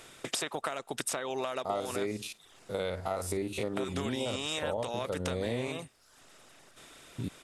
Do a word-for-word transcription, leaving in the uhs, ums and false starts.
Sei que o cara com o pizzaiolo lá era bom, azeite, né? É, azeite, andorinha, top, top também. também.